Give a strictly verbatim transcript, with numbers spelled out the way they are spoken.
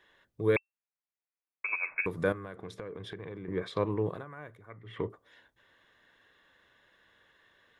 و في دمك ومستوى الأنسولين اللي بيحصل له، أنا معاك لحد الصبح.